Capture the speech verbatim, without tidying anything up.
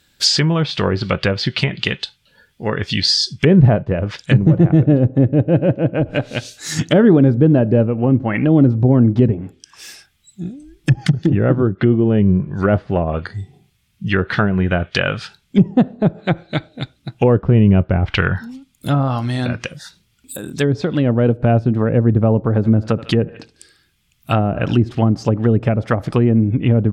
similar stories about devs who can't Git, or if you've been that dev and what happened. Everyone has been that dev at one point. No one is born Gitting. If you're ever Googling reflog, you're currently that dev. Or cleaning up after oh, man. that dev. There is certainly a rite of passage where every developer has messed up Git uh, at least once, like really catastrophically, and you had to